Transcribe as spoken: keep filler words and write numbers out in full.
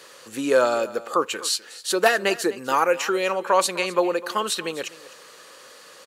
via the purchase. So that makes it not a true Animal Crossing game, but when it comes to being a